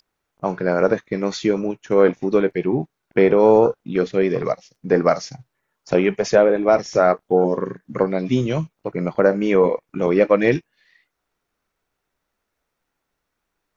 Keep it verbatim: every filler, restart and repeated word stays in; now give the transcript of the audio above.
aunque la verdad es que no sigo mucho el fútbol de Perú, pero yo soy del Barça, del Barça. O sea, yo empecé a ver el Barça por Ronaldinho, porque mi mejor amigo lo veía con él.